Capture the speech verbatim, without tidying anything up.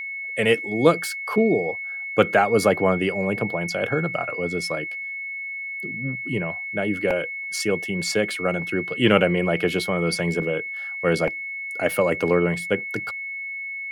and it looks cool. But that was like one of the only complaints I had heard about it was it's like, you know, now you've got SEAL Team Six running through, you know what I mean? Like, it's just one of those things of it, whereas like, I felt like the Lord of the Rings, like the